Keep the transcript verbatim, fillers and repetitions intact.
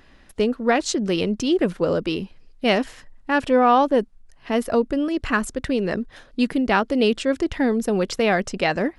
think wretchedly indeed of Willoughby, if, after all that has openly passed between them, you can doubt the nature of the terms on which they are together.